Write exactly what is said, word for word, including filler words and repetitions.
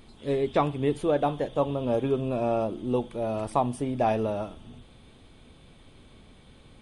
trong chuyện xuôi đâm tệ tông là rương lục xóm si đài là